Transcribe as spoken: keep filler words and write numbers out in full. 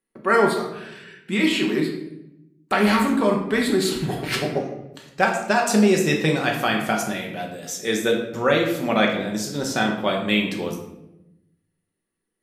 browser. The issue is they haven't got a business model. That's, that to me is the thing that I find fascinating about this, is that Brave, from what I can, and this is going to sound quite mean towards